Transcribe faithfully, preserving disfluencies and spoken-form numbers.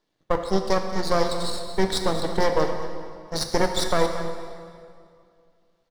But he kept his eyes fixed on the table, his grip tight.